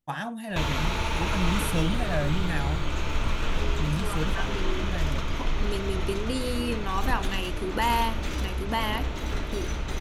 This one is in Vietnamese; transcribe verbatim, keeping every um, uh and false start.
khóa không hay là kiểu có cần đi sớm hay là như nào? Mình đi sớm xong như này. mình mình tính đi nó vào ngày thứ ba ngày thứ ba ấy thì